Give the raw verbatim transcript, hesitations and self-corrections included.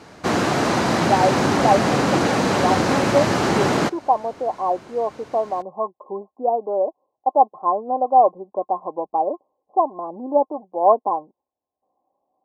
প্ৰতিটো কামতে R T অ' অফিচৰ মানুহক ঘুচ দিয়াৰ দৰে এটা ভাল নলগা অভিজ্ঞতা হ'ব পাৰে, সেয়া মানি লোৱাটো বৰ টান।